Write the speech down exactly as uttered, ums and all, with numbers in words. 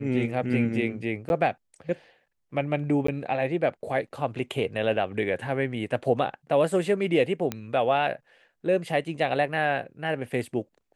อืจริงครับจริงจริงจริงก็แบบก็มันมันดูเป็นอะไรที่แบบ quite complicate ในระดับหนึ่งอะถ้าไม่มีแต่ผมอะแต่ว่าโซเชียลมีเดียที่ผมแบบว่าเริ่มใช้จริงจังอันแรกน่าน่าจะเป็น Facebook